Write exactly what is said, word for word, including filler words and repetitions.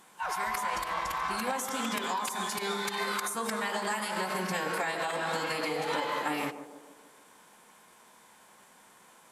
The U S team did awesome too. Silver medal, that ain't nothing to cry about, though they did, but I...